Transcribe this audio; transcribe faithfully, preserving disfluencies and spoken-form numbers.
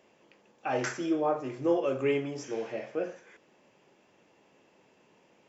I see once if no Earl Grey means no have